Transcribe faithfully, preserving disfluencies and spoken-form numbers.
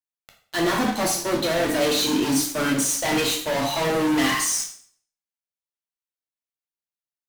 Another possible derivation is from Spanish for Holy Mass.